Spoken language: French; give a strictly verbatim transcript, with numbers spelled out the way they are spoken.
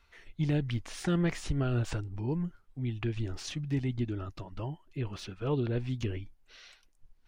Il habite Saint-Maximin-la-Sainte-Baume où il devient subdélégué de l'intendant et receveur de la viguerie.